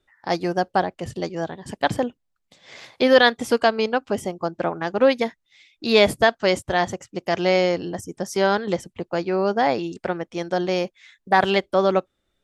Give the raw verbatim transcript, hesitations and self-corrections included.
ayuda para que se le ayudaran a sacárselo. Y durante su camino, pues encontró una grulla. Y esta, pues tras explicarle la situación, le suplicó ayuda y prometiéndole darle todo lo